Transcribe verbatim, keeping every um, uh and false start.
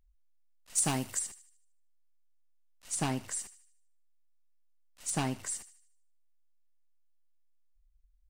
Sykes, Sykes, Sykes.